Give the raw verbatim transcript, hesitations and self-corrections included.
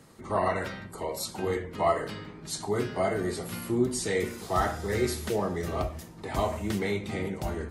product called Squid Butter. Squid Butter is a food-safe, plant-based formula to help you maintain all your